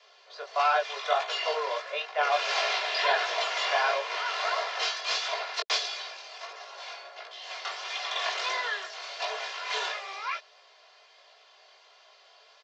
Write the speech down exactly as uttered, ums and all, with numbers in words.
Five will drop a total of eight thousand sixty-seven on the battle.